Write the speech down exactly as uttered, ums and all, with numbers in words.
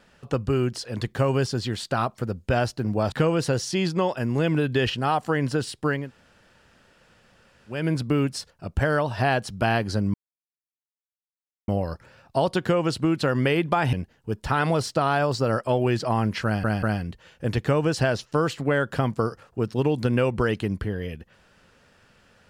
the boots, and Tecovas is your stop for the best in West. Tecovas has seasonal and limited edition offerings this spring. Women's boots, apparel, hats, bags, and more. All Tecovas boots are made by hand with timeless styles that are always on trend. And Tecovas has first wear comfort with little to no break-in period.